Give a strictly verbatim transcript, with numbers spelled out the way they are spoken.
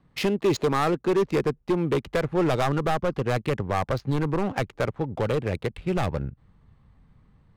شنتہٕ استعمال کٔرِتھ ییٚتٮ۪تھ تِم بیٚکہِ طرفہٕ لگاونہٕ باپتھ ریکٹ واپس نِنہٕ برٛونٛہہ اکہِ طرفہٕ گۄڈَے ریکٹ ہلاوان۔